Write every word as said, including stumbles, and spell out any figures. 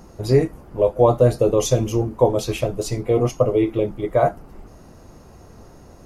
Afegit, la quota és de dos-cents un coma seixanta-cinc euros per vehicle implicat?